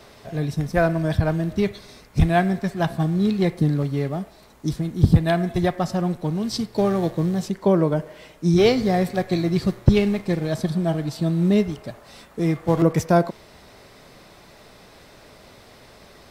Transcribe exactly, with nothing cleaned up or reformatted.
la licenciada no me dejará mentir, generalmente es la familia quien lo lleva y, y generalmente ya pasaron con un psicólogo, con una psicóloga y ella es la que le dijo tiene que hacerse una revisión médica, eh, por lo que estaba